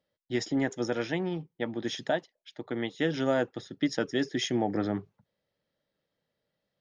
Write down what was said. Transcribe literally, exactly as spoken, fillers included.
Если нет возражений, я буду считать, что Комитет желает поступить соответствующим образом.